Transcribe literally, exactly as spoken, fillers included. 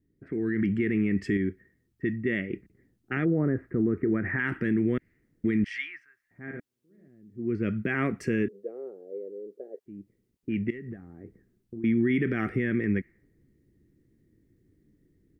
That's what we're going to be getting into today. I want us to look at what happened when, when Jesus had a friend who was about to die, and in fact, he, he did die. We read about him in the